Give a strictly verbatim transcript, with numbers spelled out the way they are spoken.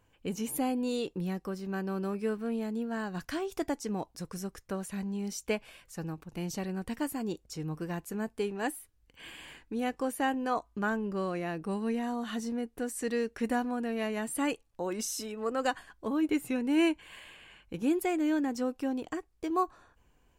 実際に宮古島の農業分野には若い人たちも続々と参入して、そのポテンシャルの高さに注目が集まっています。宮古産のマンゴーやゴーヤーをはじめとする果物や野菜、美味しいものが多いですよね。現在のような状況にあっても、